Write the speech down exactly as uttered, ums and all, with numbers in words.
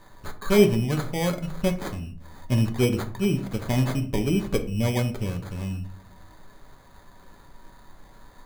Crazy was bored and sexy. In his greatest grief, the pharmacist believed that no one cared for him.